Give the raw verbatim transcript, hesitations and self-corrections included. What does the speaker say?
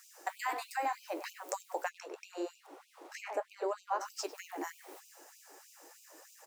แต่ท่านี้ก็ยังเห็นทำตัวปกติดีใครจะไปรู้ว่าเขาคิดแบบนั้น